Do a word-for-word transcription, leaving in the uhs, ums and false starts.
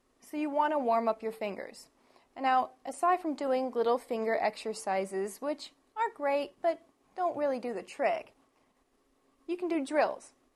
So you want to warm up your fingers. And now, aside from doing little finger exercises, which are great but don't really do the trick, you can do drills.